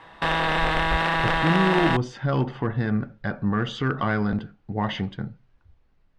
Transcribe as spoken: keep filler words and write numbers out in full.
A funeral was held for him at Mercer Island, Washington.